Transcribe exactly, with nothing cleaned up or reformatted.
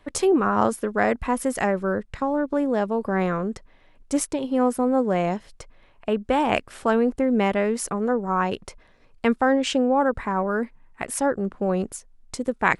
For two miles, the road passes over tolerably level ground, distant hills on the left, a beck flowing through meadows on the right, and furnishing water power at certain points to the factory.